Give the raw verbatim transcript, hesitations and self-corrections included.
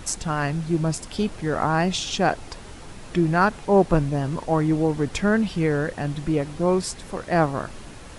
This time you must keep your eyes shut. Do not open them, or you will return here and be a ghost forever.